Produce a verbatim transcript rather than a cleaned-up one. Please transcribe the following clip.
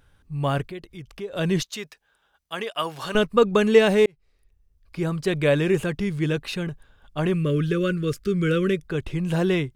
Market इतके अनिश्चित आणि आव्हानात्मक बनले आहे की आमच्या गॅलरीसाठी विलक्षण आणि मौल्यवान वस्तू मिळवणे कठीण झालेय.